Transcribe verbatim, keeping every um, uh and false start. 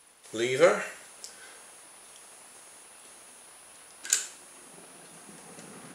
lever.